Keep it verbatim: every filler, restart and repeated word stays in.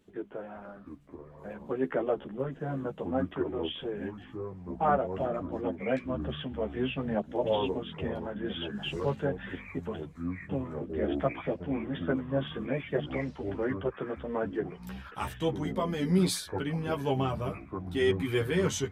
για τα ε, πολύ καλά του λόγια. Με τον Άγγελο σε πάρα πάρα πολλά πράγματα συμβαδίζουν οι απόψεις μας και οι αναλύσεις μας. Οπότε υποθέτω ότι αυτά που θα πούμε εμείς θα είναι μια συνέχεια αυτών που προείπατε με τον Άγγελο. Αυτό που είπαμε εμείς πριν μια εβδομάδα και επιβεβαίωσε